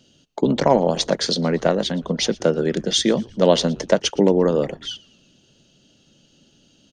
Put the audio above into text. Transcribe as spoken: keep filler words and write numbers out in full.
Controla les taxes meritades en concepte d'habilitació de les entitats col·laboradores.